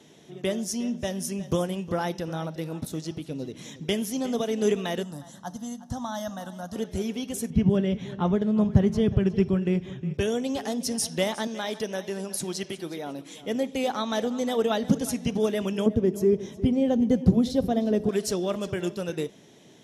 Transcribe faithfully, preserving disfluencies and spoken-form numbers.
Benzene, benzene, burning bright എന്നാണ് അദ്ദേഹം സൂചിപ്പിക്കുന്നത്. ബെൻസിൻ എന്ന് പറയുന്ന ഒരു മരുന്ന്, അതിവിരുദ്ധമായ മരുന്ന്, അതൊരു ദൈവിക സിദ്ധി പോലെ അവിടെ നിന്നും പരിചയപ്പെടുത്തിക്കൊണ്ട് burning engines day and night എന്ന് അദ്ദേഹം സൂചിപ്പിക്കുകയാണ്. എന്നിട്ട് ആ മരുന്നിനെ ഒരു അത്ഭുത സിദ്ധി പോലെ മുന്നോട്ട് വെച്ച് പിന്നീട് അതിന്റെ ദൂഷ്യഫലങ്ങളെ കുറിച്ച് ഓർമ്മപ്പെടുത്തുന്നത്